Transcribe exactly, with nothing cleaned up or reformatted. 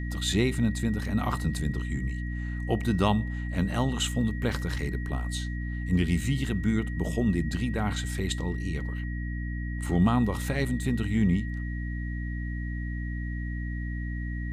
zevenentwintig en achtentwintig juni. Op de Dam en elders vonden plechtigheden plaats. In de rivierenbuurt begon dit driedaagse feest al eerder. Voor maandag vijfentwintig juni